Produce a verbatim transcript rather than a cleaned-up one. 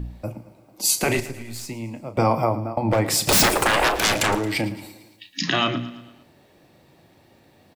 studies have you seen about how mountain bikes specifically have erosion? Um,